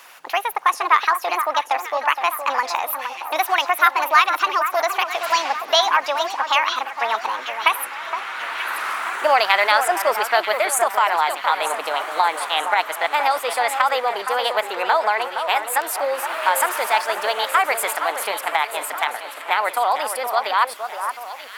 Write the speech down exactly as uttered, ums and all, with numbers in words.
which raises the question about how students will get their school breakfasts and lunches. Now, this morning, Chris Hoffman is live in the Penn Hill School District to explain what they are doing to prepare ahead of reopening. Chris? Good morning, Heather. Now, some schools we spoke with, they're still finalizing how they will be doing lunch and breakfast. But at Penn Hills, they showed us how they will be doing it with the remote learning, and some schools, uh, some students actually doing a hybrid system when the students come back in September. Now, we're told all these students will have the option